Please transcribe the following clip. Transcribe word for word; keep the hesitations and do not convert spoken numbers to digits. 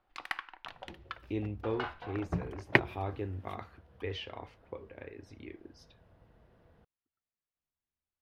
In both cases, the Hagenbach-Bischoff quota is used.